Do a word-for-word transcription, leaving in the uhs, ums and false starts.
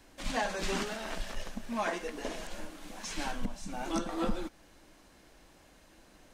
Nerede durma? Muayede de. Aslan, aslan.